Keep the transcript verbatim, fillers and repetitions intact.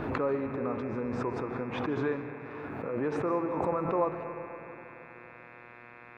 Ty nařízení jsou celkem čtyři. Věřte, bych komentovat